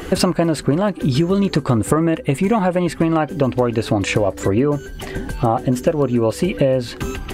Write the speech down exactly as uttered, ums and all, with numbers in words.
If some kind of screen lock, you will need to confirm it. If you don't have any screen lock, don't worry, this won't show up for you. Uh, instead, what you will see is